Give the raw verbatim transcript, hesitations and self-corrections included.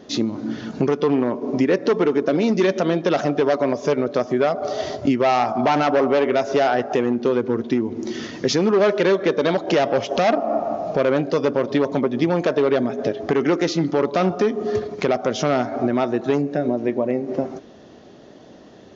Un retorno directo, pero que también indirectamente la gente va a conocer nuestra ciudad y va, van a volver gracias a este evento deportivo. En segundo lugar, creo que tenemos que apostar por eventos deportivos competitivos en categoría máster, pero creo que es importante que las personas de más de treinta, más de cuarenta...